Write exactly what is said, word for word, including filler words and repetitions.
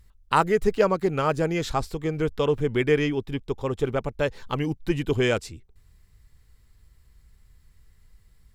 আগে থেকে আমাকে না জানিয়ে স্বাস্থ্যকেন্দ্রের তরফে বেডের এই অতিরিক্ত খরচের ব্যাপারটায় আমি উত্তেজিত হয়ে আছি।